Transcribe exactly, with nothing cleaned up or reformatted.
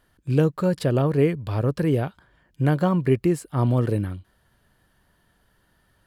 ᱞᱟᱹᱣᱠᱟᱹ ᱪᱟᱞᱟᱣ ᱨᱮ ᱵᱷᱟᱨᱚᱛ ᱨᱮᱭᱟᱜ ᱱᱟᱜᱟᱢ ᱵᱨᱤᱴᱤᱥ ᱟᱢᱚᱞ ᱨᱮᱱᱟᱜ ᱾